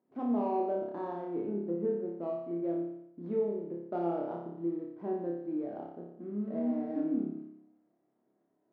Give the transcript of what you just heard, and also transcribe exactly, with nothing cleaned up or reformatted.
kanalen är ju inte huvudsakligen gjord för att bli penetrerad. Mm. Eh,